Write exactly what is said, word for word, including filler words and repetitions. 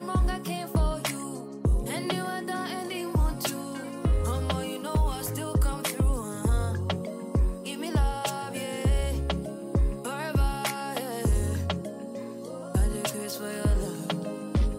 long I came for you, and you are done anyone too. Um, you know I still come through, uh-huh. Give me love, yeah, forever, yeah. I do this for your love.